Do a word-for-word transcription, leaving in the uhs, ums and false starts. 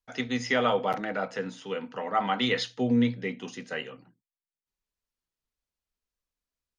artifizial hau barneratzen zuen programari Sputnik deitu zitzaion.